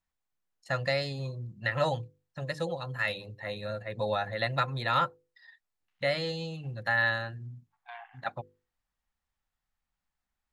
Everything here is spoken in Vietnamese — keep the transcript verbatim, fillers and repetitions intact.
Xong cái nặng luôn. Xong cái xuống một ông thầy thầy thầy bùa, thầy lang băm gì đó, cái người ta đập một